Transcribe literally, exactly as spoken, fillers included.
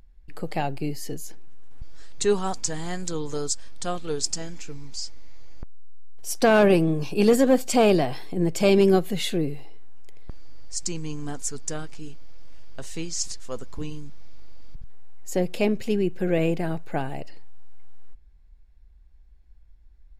cook our gooses. Too hot to handle those toddlers' tantrums. Starring Elizabeth Taylor in The Taming of the Shrew. Steaming matsutake, a feast for the Queen. So Kempley we parade our pride.